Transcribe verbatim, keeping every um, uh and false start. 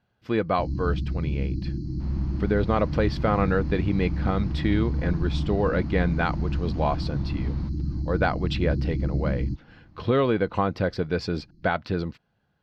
about verse twenty-eight. For there is not a place found on earth that he may come to and restore again that which was lost unto you, or that which he had taken away. Clearly the context of this is baptism.